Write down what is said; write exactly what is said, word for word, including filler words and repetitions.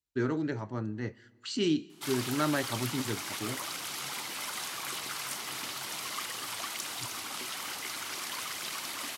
여러 군데 가 봤는데 혹시 그 동남아에 가 보신 적 있으세요?